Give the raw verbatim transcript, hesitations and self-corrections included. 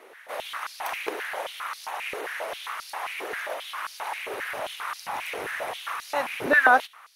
Eh, they're not.